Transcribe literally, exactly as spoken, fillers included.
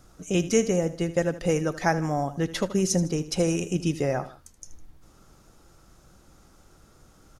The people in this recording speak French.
et d'aider à développer localement le tourisme d'été et d'hiver.